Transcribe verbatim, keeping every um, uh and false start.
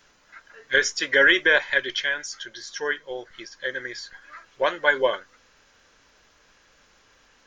Estigarribia had a chance to destroy all his enemies one by one.